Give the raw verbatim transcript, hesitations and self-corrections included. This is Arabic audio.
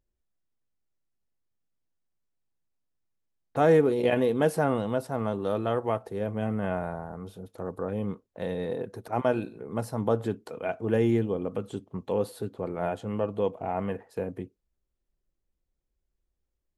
طيب يعني مثلا مثلا ال- الأربع أيام يعني يا مستر إبراهيم، آه، تتعمل مثلا بادجت قليل ولا بادجت متوسط، ولا عشان برضو أبقى عامل حسابي؟